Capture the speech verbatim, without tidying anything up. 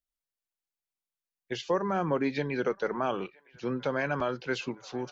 Es forma amb origen hidrotermal, juntament amb altres sulfurs.